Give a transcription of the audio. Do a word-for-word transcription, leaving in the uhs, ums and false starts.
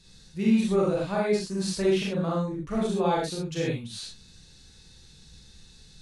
These were the highest in station among the proselytes of James.